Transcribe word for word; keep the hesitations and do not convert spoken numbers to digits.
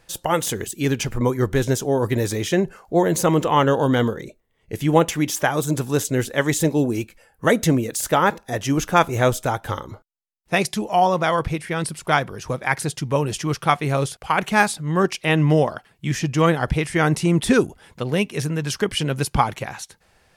sponsors, either to promote your business or organization, or in someone's honor or memory. If you want to reach thousands of listeners every single week, write to me at scott at jewish coffee house dot com. Thanks to all of our Patreon subscribers who have access to bonus Jewish Coffee House podcasts, merch, and more. You should join our Patreon team too. The link is in the description of this podcast.